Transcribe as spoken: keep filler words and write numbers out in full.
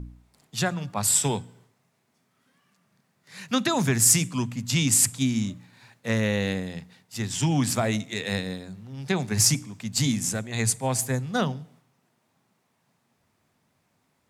Já não passou? Não tem um versículo que diz que é, Jesus vai... É, não tem um versículo que diz? A minha resposta é não.